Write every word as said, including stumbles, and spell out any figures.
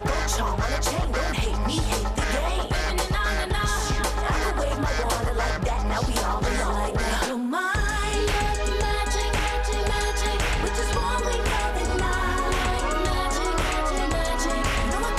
Charm on a chain, don't hate me, hate the game. I can wave my wand like that, now we all belong like that. Your mind, magic, magic, magic, which is what we call the night. Magic, magic, magic. You know I